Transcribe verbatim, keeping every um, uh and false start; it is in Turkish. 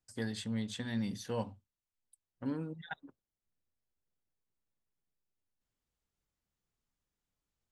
gelişimi için en iyisi o. Hmm,